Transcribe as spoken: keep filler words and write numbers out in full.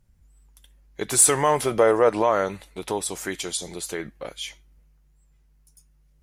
It is surmounted by a red lion that also features on the state badge.